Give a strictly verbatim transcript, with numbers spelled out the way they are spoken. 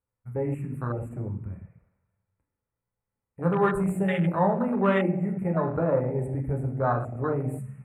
motivation for us to obey. In other words, he's saying the only way you can obey is because of God's grace